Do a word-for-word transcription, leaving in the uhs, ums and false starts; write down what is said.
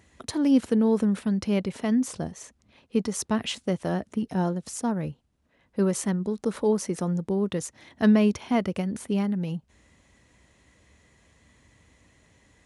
To leave the northern frontier defenceless, he dispatched thither the Earl of Surrey, who assembled the forces on the borders and made head against the enemy.